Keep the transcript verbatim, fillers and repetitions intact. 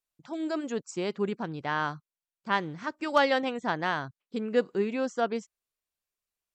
통금 조치에 돌입합니다. 단 학교 관련 행사나 긴급 의료 서비스